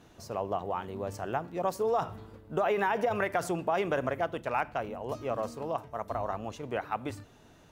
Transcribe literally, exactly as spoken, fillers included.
Sallallahu alaihi wasallam, ya Rasulullah, doain aja mereka, sumpahin biar mereka tuh celaka. Ya Allah, ya Rasulullah, para para orang musyrik biar habis.